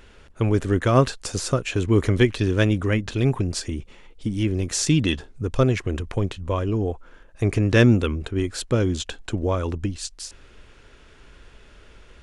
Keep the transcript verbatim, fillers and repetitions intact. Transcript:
and with regard to such as were convicted of any great delinquency, he even exceeded the punishment appointed by law, and condemned them to be exposed to wild beasts.